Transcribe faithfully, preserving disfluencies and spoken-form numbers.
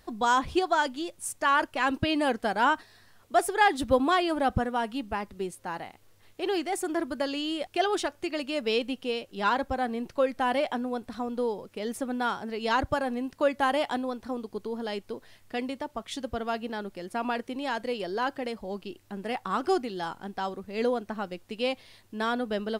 ಬಾಹ್ಯವಾಗಿ star campaigner ತರ ಬಸವರಾಜ ಬೊಮ್ಮಾಯಿಯವರ ಪರವಾಗಿ bat ಬೀಸ್ತಾರೆ. ಇನ್ನು ಇದೇ ಸಂದರ್ಭದಲ್ಲಿ ಕೆಲವು ಶಕ್ತಿಗಳಿಗೆ ವೇದಿಕೆ, ಯಾರ ಪರ ನಿಂತ್ಕೊಳ್ತಾರೆ ಅನ್ನುವಂತಹ ಒಂದು ಕೆಲಸವನ್ನ ಅಂದ್ರೆ ಯಾರ ಪರ ನಿಂತ್ಕೊಳ್ತಾರೆ ಅನ್ನುವಂತಹ ಒಂದು ಕುತೂಹಲ ಇತ್ತು. ಖಂಡಿತ ಪಕ್ಷದ ಪರವಾಗಿ ನಾನು ಕೆಲಸ ಮಾಡ್ತೀನಿ, ಆದ್ರೆ ಎಲ್ಲಾ ಕಡೆ ಹೋಗಿ ಅಂದ್ರೆ ಆಗೋದಿಲ್ಲ ಅಂತ ಅವರು ಹೇಳುವಂತಹ ವ್ಯಕ್ತಿಗೆ ನಾನು ಬೆಂಬಲ